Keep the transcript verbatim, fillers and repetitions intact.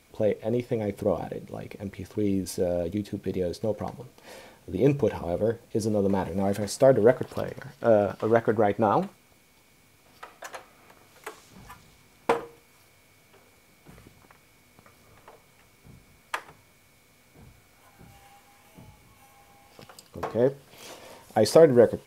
play anything I throw at it, like M P threes, uh, YouTube videos, no problem. The input, however, is another matter. Now, if I start a record player, uh, a record right now, okay, I started a record